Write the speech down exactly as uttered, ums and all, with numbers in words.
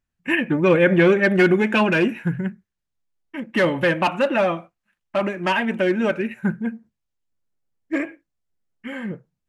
Đúng rồi, em nhớ em nhớ đúng cái câu đấy. Kiểu vẻ mặt rất là tao đợi mãi mới tới lượt ấy.